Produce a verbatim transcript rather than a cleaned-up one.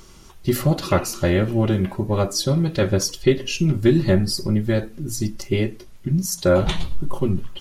Die Vortragsreihe wurde in Kooperation mit der Westfälischen Wilhelms-Universität Münster gegründet.